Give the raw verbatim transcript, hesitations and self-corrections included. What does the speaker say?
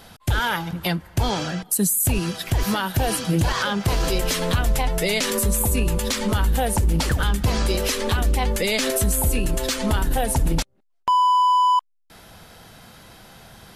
I am on to see my husband. I'm happy, I'm happy to see my husband. I'm happy, I'm happy to see my husband.